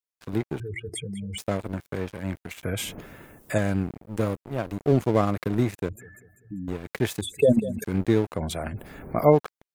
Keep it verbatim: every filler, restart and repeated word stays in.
liefde, zo staat er in Efeze één vers zes. En dat ja, die onvoorwaardelijke liefde die Christus kent, een deel kan zijn. Maar ook